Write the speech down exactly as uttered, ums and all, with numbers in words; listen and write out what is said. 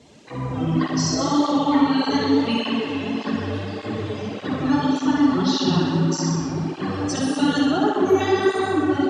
To find the